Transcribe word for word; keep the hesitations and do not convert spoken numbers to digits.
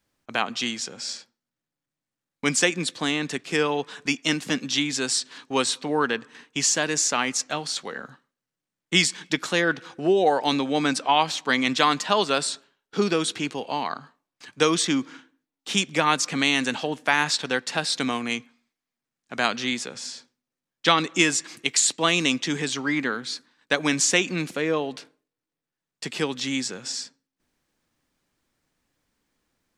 about Jesus. When Satan's plan to kill the infant Jesus was thwarted, he set his sights elsewhere. He's declared war on the woman's offspring, and John tells us who those people are. Those who keep God's commands and hold fast to their testimony about Jesus. John is explaining to his readers that when Satan failed to kill Jesus,